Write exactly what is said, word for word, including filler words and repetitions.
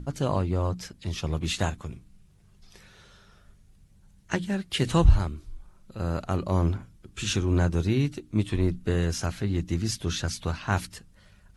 قطع آیات انشالله بیشتر کنیم. اگر کتاب هم الان پیش رو ندارید، میتونید به صفحه دویست و شصت و هفت